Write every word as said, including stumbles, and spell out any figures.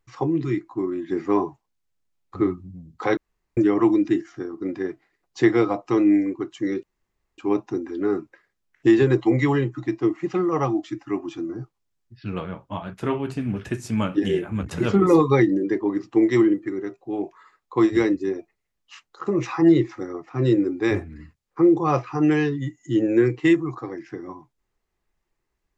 섬도 있고 이래서 그 음, 갈 여러 군데 있어요. 근데 제가 갔던 곳 중에 좋았던 데는 예전에 동계올림픽 했던 휘슬러라고 혹시 들어보셨나요? 휘슬러요? 아, 들어보진 못했지만, 예, 예, 한번 찾아보겠습니다. 휘슬러가 있는데 거기서 동계올림픽을 했고 거기가 네. 이제 큰 산이 있어요. 산이 있는데 음, 산과 산을 이- 잇는 케이블카가 있어요.